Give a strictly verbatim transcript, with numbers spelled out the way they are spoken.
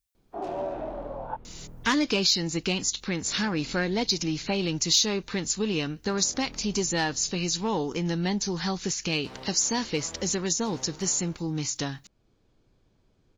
Allegations against Prince Harry for allegedly failing to show Prince William the respect he deserves for his role in the mental health escape have surfaced as a result of the Simple Mister